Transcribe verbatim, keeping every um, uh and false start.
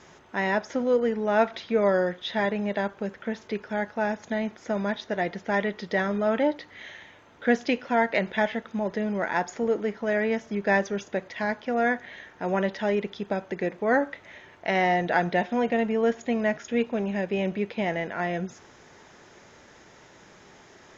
I absolutely loved your Chatting It Up with Christy Clark last night so much that I decided to download it. Christy Clark and Patrick Muldoon were absolutely hilarious. You guys were spectacular. I want to tell you to keep up the good work. And I'm definitely going to be listening next week when you have Ian Buchanan. I am